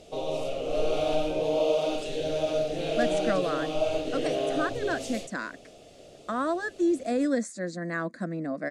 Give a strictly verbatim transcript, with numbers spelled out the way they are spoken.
Let's scroll on. Okay, talking about TikTok. All of these A-listers are now coming over.